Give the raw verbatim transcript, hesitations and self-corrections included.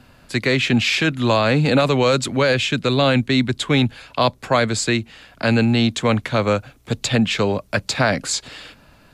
investigation should lie? In other words, where should the line be between our privacy and the need to uncover potential attacks?